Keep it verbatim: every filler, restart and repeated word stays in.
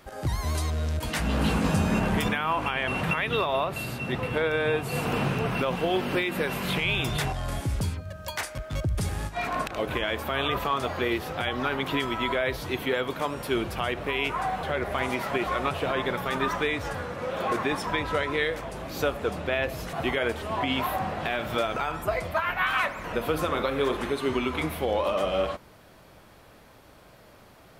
Okay, now I am kind of lost because the whole place has changed. Okay, I finally found the place. I'm not even kidding with you guys. If you ever come to Taipei, try to find this place. I'm not sure how you're gonna find this place, but this place right here serves the best you got a beef ever. I'm so excited! The first time I got here was because we were looking for a